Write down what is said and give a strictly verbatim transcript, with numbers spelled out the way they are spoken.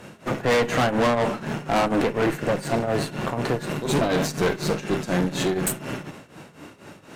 prepare, train well, um, and get ready for that Sunrise contest. What's made it such a good team this year?